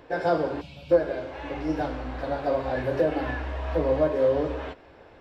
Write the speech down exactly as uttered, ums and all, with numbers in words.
นะครับผมด้วยนะเมื่อกี้ทางคณะกรรมการเขาแจ้งมาเขาบอกว่าเดี๋ยว